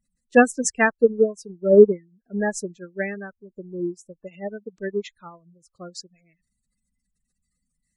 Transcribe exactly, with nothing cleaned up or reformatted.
Just as Captain Wilson rode in, a messenger ran up with the news that the head of the British column was close at hand.